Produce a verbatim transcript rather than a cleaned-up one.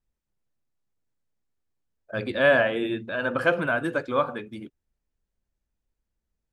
أجي قاعد انا بخاف من قعدتك لوحدك دي.